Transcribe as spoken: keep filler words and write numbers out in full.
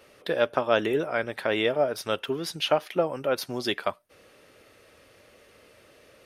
er parallel eine Karriere als Naturwissenschaftler und als Musiker.